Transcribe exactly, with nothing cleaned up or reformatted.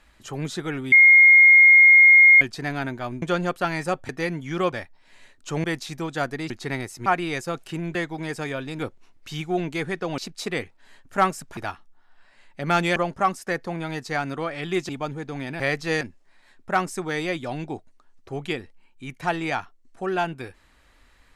종식을 위해 진행하는 가운데 종전협상에서 패된 유럽의 종배 지도자들이 진행했습니다. 파리에서 김대궁에서 열린 비공개 회동을 십칠 일 프랑스 파리다. 에마뉘엘 마크롱 프랑스 대통령의 제안으로 엘리제 이번 회동에는 배제는 프랑스 외에 영국, 독일, 이탈리아, 폴란드,